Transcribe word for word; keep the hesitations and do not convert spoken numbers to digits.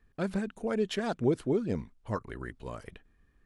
"I've had quite a chat with William," Hartley replied.